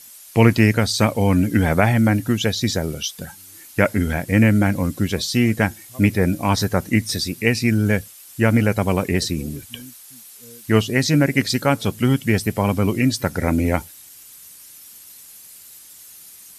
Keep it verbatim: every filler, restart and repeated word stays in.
Politiikassa on yhä vähemmän kyse sisällöstä, ja yhä enemmän on kyse siitä, miten asetat itsesi esille ja millä tavalla esiinnyt. Jos esimerkiksi katsot lyhytviestipalvelu Instagramia,